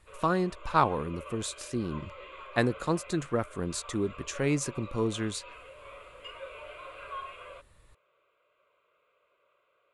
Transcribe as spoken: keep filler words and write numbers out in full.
defiant power in the first theme, and the constant reference to it betrays the composer's